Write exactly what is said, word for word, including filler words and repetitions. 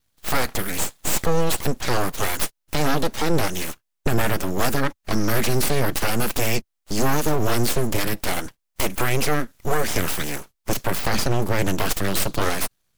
Factories, schools, and power plants, they all depend on you. No matter the weather, emergency, or time of day, you're the ones who get it done. At Grainger, we're here for you with professional-grade industrial supplies.